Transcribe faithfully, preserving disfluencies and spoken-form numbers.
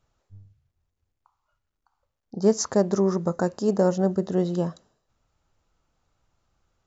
детская дружба какие должны быть друзья